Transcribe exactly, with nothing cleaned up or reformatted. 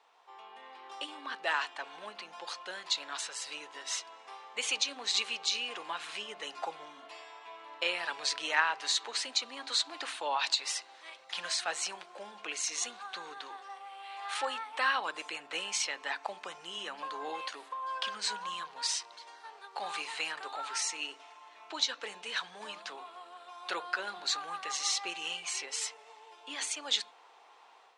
Em uma data muito importante em nossas vidas, decidimos dividir uma vida em comum. Éramos guiados por sentimentos muito fortes, que nos faziam cúmplices em tudo. Foi tal a dependência da companhia um do outro que nos unimos. Convivendo com você, pude aprender muito. Trocamos muitas experiências e, acima de